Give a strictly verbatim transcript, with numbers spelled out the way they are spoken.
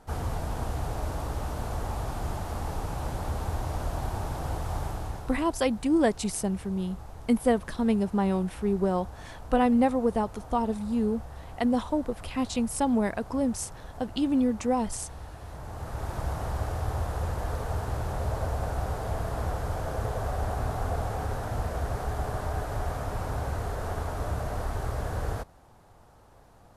Perhaps I do let you send for me, instead of coming of my own free will, but I'm never without the thought of you, and the hope of catching somewhere a glimpse of even your dress.